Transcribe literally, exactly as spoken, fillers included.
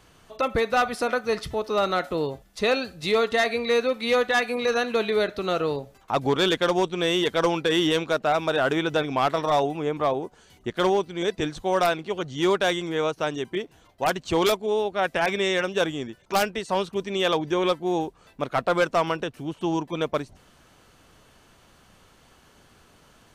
మొత్తం పెద్ద ఆఫీసర్లకు తెలిసిపోతుంది అన్నట్టు. చెల్ జియో ట్యాగింగ్ లేదు గియో ట్యాగింగ్ లేదని లొల్లి పెడుతున్నారు. ఆ గొర్రెలు ఎక్కడ పోతున్నాయి, ఎక్కడ ఉంటాయి, ఏం కథ, మరి అడవిలో దానికి మాటలు రావు, ఏం రావు, ఎక్కడ పోతున్నాయో తెలుసుకోవడానికి ఒక జియో ట్యాగింగ్ వ్యవస్థ అని చెప్పి వాటి చెవులకు ఒక ట్యాగ్ని వేయడం జరిగింది. ఇట్లాంటి సంస్కృతిని ఇలా ఉద్యోగులకు మరి కట్టబెడతామంటే చూస్తూ ఊరుకునే పరిస్థితి.